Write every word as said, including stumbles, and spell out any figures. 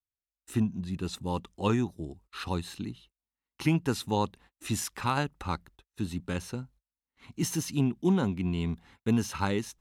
Finden Sie das Wort Euro scheußlich? Klingt das Wort Fiskalpakt für Sie besser? Ist es Ihnen unangenehm, wenn es heißt,